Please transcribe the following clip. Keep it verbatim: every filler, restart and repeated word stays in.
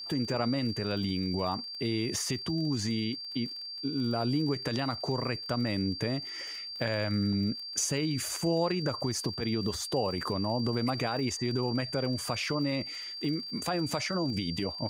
interamente la lingua, e se tu usi i, la lingua italiana correttamente ehm, sei fuori da questo periodo storico, no? Dove magari se io devo mettere un fascione, fai un fascione a un video, ok?